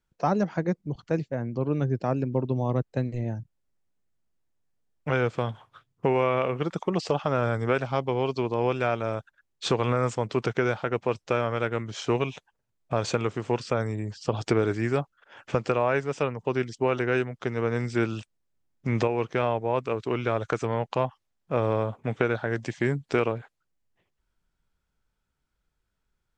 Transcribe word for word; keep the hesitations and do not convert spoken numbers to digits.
تتعلم حاجات مختلفة، يعني ضروري انك تتعلم برضو مهارات تانية يعني. ايوه فاهم. هو غير ده كله الصراحة انا يعني بقالي حابة برضه بدور لي على شغلانة صنطوطة كده، حاجة بارت تايم اعملها جنب الشغل، علشان لو في فرصة يعني الصراحة تبقى لذيذة. فانت لو عايز مثلا فاضي الاسبوع اللي جاي ممكن نبقى ننزل ندور كده مع بعض، او تقول لي على كذا موقع آه ممكن الاقي الحاجات دي فين، إنت ايه رأيك؟